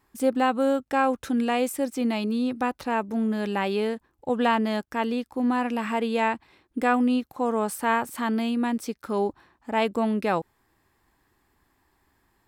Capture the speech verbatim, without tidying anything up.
जेब्लाबो गाव थुनलाइ सोरजिनायनि बाथ्रा बुंनो लायो अब्लानो काली कुमार लाहारीया गावनि खर' सा सानै मानसिखौ रायगंग्याव